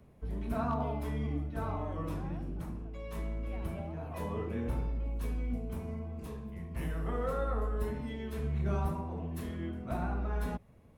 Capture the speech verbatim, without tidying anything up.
You call me darling, darling. You never even call me by my